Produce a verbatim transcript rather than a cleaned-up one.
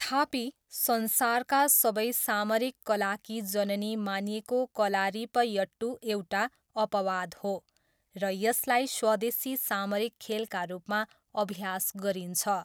तथापि, संसारका सबै सामरिक कलाकी जननी मानिएको कलारिपयट्टू एउटा अपवाद हो र यसलाई स्वदेशी सामरिक खेलका रूपमा अभ्यास गरिन्छ।